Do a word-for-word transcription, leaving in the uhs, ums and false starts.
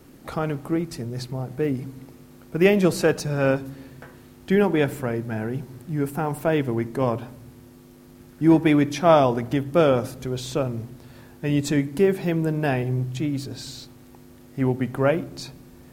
kind of greeting this might be. But the angel said to her, "Do not be afraid, Mary. You have found favour with God. You will be with child and give birth to a son, and you to give him the name Jesus. He will be great